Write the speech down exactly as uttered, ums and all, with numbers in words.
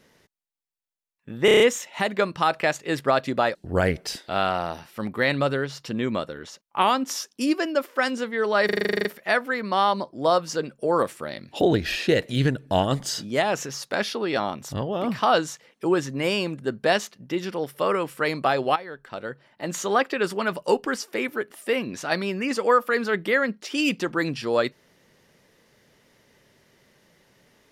This HeadGum podcast is brought to you by Right. Uh, from grandmothers to new mothers, aunts, even the friends of your life. Every mom loves an Aura frame. Holy shit, even aunts? Yes, especially aunts. Oh, wow. Because it was named the best digital photo frame by Wirecutter and selected as one of Oprah's favorite things. I mean, these Aura frames are guaranteed to bring joy